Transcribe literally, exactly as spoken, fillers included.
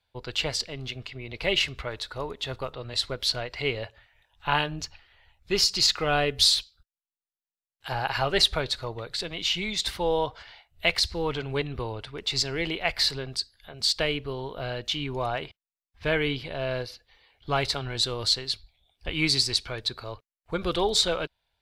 or the Chess Engine Communication Protocol, which I've got on this website here, and this describes uh, how this protocol works, and it's used for Xboard and Winboard, which is a really excellent and stable uh, G U I, very uh, light on resources, that uses this protocol. Winboard also